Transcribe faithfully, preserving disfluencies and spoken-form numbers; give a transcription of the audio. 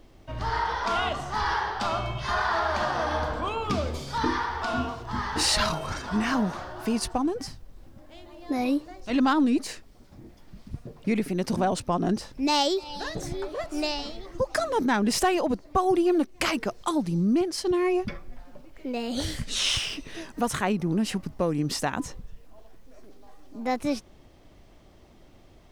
Zo, nou, vind je het spannend? Nee. Helemaal niet? Jullie vinden het toch wel spannend? Nee. Wat? Nee. Hoe kan dat nou? Dan sta je op het podium, dan kijken al die mensen naar je. Nee. Shh. Wat ga je doen als je op het podium staat? Dat is